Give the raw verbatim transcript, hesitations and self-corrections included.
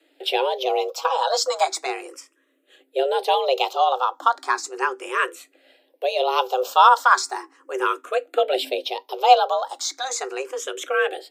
Charge your entire listening experience. You'll not only get all of our podcasts without the ads, but you'll have them far faster with our quick publish feature, available exclusively for subscribers.